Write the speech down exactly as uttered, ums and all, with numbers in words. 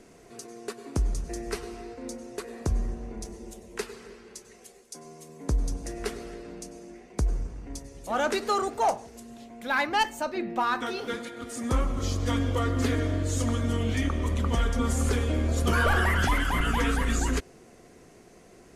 और अभी तो रुको, क्लाइमैक्स अभी बाकी।